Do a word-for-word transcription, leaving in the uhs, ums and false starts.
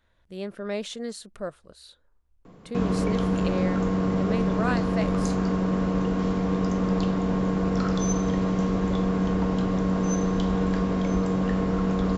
The information is superfluous. Tooney sniffed the air and made a wry face.